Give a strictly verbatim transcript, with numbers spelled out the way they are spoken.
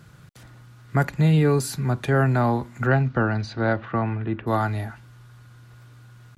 McNeil's maternal grandparents were from Lithuania.